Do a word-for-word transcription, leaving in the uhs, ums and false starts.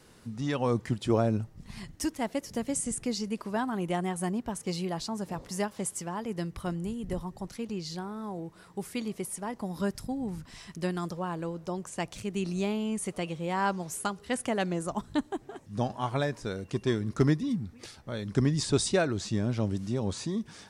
Dire euh, culturel. Tout à fait, tout à fait. C'est ce que j'ai découvert dans les dernières années parce que j'ai eu la chance de faire plusieurs festivals et de me promener et de rencontrer les gens au, au fil des festivals qu'on retrouve d'un endroit à l'autre. Donc, ça crée des liens, c'est agréable, on se sent presque à la maison. Dans Arlette, qui était une comédie, ouais, une comédie sociale aussi, hein, j'ai envie de dire aussi,